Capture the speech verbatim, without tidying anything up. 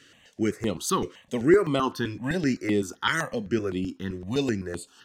with him. So the real mountain really is our ability and willingness